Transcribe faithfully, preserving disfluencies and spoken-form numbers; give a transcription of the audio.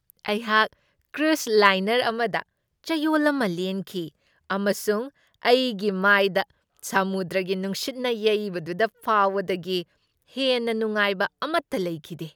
ꯑꯩꯍꯥꯛ ꯀ꯭ꯔꯨꯖ ꯂꯥꯏꯅꯔ ꯑꯃꯗ ꯆꯌꯣꯜ ꯑꯃ ꯂꯦꯟꯈꯤ ꯑꯃꯁꯨꯡ ꯑꯩꯒꯤ ꯃꯥꯏꯗ ꯁꯃꯨꯗ꯭ꯔꯒꯤ ꯅꯨꯡꯁꯤꯠꯅ ꯌꯩꯕꯗꯨ ꯐꯥꯎꯕꯗꯒꯤ ꯍꯦꯟꯅ ꯅꯨꯡꯉꯥꯏꯕ ꯑꯃꯠꯇ ꯂꯩꯈꯤꯗꯦ ꯫